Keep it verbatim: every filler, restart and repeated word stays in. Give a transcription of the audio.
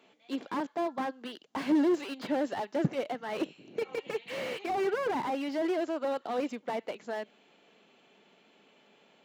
If after one week I lose interest, I'm just going to M I A. Yeah, you know like I usually also don't always reply text one.